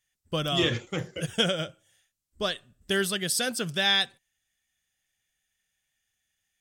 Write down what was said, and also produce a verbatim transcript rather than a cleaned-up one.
But, um, yeah. But there's like a sense of that.